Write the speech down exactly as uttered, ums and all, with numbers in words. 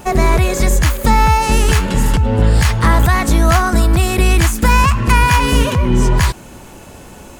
That is just a phase. I thought you only needed a space.